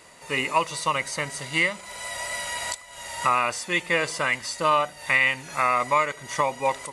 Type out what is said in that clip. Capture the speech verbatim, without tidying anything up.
the ultrasonic sensor here, uh, speaker saying start, and uh, motor control block for